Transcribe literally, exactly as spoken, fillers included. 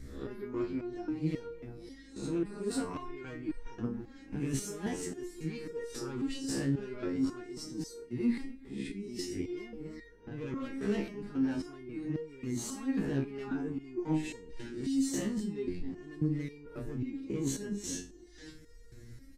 Instant